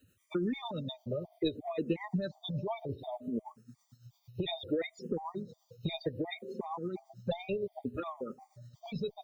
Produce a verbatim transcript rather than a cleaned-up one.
The real enigma is why Dan has enjoyed himself more. He has great stories, he has a great salary, fame, and power. He's at the